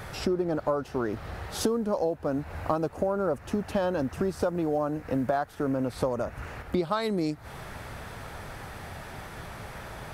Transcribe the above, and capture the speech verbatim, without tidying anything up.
Shooting and Archery, soon to open on the corner of two ten and three seventy-one in Baxter, Minnesota. Behind me